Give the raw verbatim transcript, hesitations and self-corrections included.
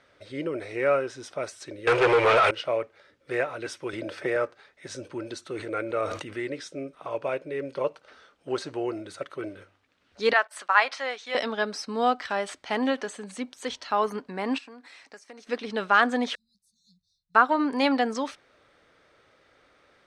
Hin und her ist es faszinierend, wenn man mal anschaut, wer alles wohin fährt, ist ein buntes Durcheinander. Die wenigsten arbeiten eben dort, wo sie wohnen. Das hat Gründe. Jeder Zweite hier im Rems-Murr-Kreis pendelt. Das sind siebzigtausend Menschen. Das finde ich wirklich eine wahnsinnig hohe Zahl. Warum nehmen denn so viele